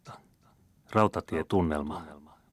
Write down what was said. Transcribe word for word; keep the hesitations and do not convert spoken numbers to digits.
Rautatietunnelma.